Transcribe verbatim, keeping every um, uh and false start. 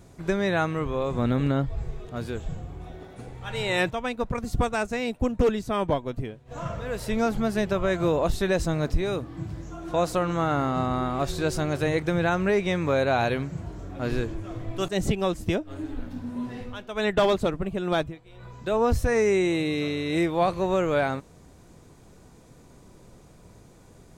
एकदमै राम्रो भयो भनौँ न। हजुर। अनि तपाईको प्रतिस्पर्धा चाहिँ कुन टोलीसँग भएको थियो? मेरो सिङ्गल्समा चाहिँ तपाईँको अस्ट्रेलियासँग थियो। फर्स्ट राउन्डमा अस्ट्रेलियासँग चाहिँ एकदमै राम्रै गेम भएर हार्यौँ। हजुर। त्यो चाहिँ सिङ्गल्स थियो। अनि तपाईँले डबल्सहरू पनि खेल्नु भएको थियो कि? डबल्स चाहिँ वाकओभर भयो।